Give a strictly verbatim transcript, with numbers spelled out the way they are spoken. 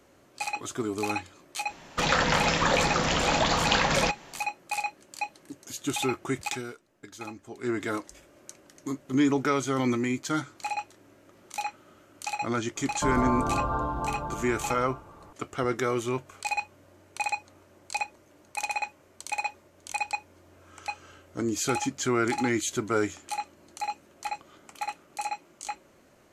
Mas cadê o da bem? It's just a quick uh, example. Here we go. The needle goes down on the meter, and as you keep turning the V F O, the power goes up. And you set it to where it needs to be.